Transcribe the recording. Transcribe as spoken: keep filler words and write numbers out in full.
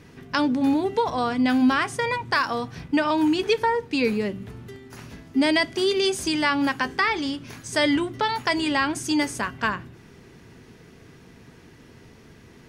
ang bumubuo ng masa ng tao noong medieval period. Nanatili silang nakatali sa lupang kanilang sinasaka.